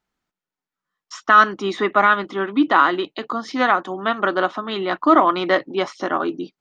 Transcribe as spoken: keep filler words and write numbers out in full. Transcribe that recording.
Stanti i suoi parametri orbitali, è considerato un membro della famiglia Coronide di asteroidi.